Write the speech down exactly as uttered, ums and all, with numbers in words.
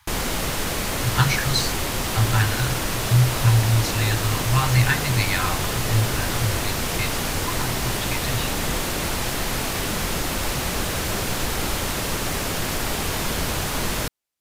Im Anschluss an eine Buchhandlungslehre war sie einige Jahre in einer Universitätsbuchhandlung tätig.